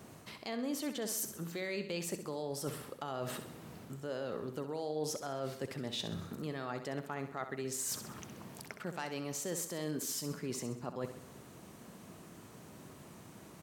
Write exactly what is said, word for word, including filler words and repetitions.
And these are just very basic goals of, of the, the roles of the commission. You know, identifying properties, providing assistance, increasing public